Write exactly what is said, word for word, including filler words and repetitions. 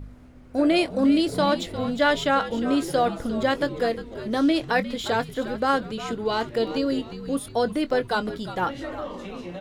उ'नें उन्नी सौ छपुंजा शा उन्नी सौ ठुंजा तक्कर नमें अर्थशास्त्र विभाग दी शुरुआत करदे होई उस औह्‌दे पर कम्म कीता।